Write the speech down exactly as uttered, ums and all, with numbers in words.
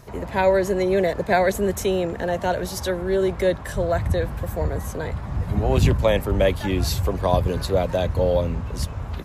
The power is in the unit, the power is in the team, and I thought it was just a really good collective performance tonight. And what was your plan for Meg Hughes from Providence, who had that goal and is